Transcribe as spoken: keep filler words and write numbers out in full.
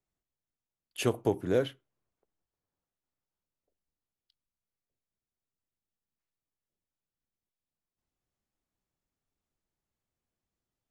Çok popüler.